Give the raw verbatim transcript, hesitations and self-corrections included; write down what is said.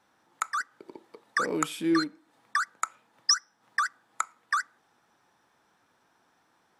Oh shoot.